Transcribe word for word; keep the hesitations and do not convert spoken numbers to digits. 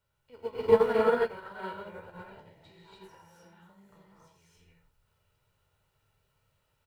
It will feel like the God of your heart that Jesus surrounds you.